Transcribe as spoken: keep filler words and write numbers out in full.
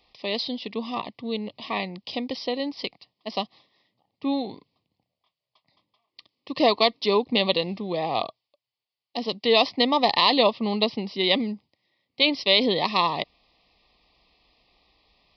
For jeg synes jo, du har, du en, har en kæmpe selvindsigt. Altså, du, du kan jo godt joke med, hvordan du er. Altså, det er også nemmere at være ærlig over for nogen, der sådan siger, jamen, det er en svaghed, jeg har.